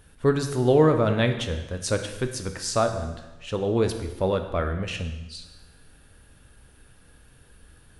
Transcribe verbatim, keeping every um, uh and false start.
For it is the law of our nature that such fits of excitement shall always be followed by remissions.